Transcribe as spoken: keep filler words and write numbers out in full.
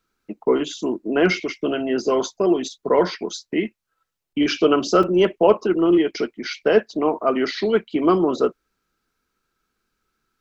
i koji su nešto što nam je zaostalo iz prošlosti i što nam sad nije potrebno ili je čak i štetno, ali još uvek imamo za